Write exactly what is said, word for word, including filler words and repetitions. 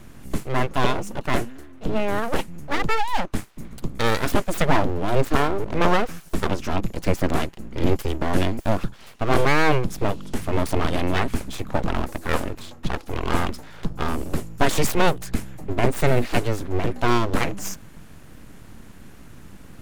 Menthols? Okay. Yeah, what, what about you? Uh, I smoked a cigarette one time in my life. I was drunk. It tasted like minty burning. Ugh. But my mom smoked for most of my young life. She quit when I went to college. Checked for my mom's. Um, but she smoked Benson and Hedges menthol lights.